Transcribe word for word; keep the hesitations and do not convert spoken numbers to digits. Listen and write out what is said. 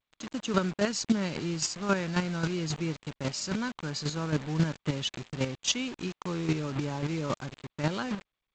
Čitat ću vam pesme iz svoje najnovije zbirke pesama koja se zove Bunar teških reči i koju je objavio Arhipelag